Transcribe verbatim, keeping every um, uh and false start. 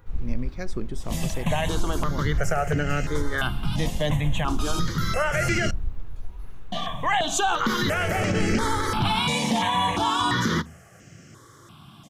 เนี่ยมีแค่ ศูนย์จุดสองเปอร์เซ็นต์ Dahil ito may papakita sa atin ng ating uh, defending champion. Mga kaibigan! Race up!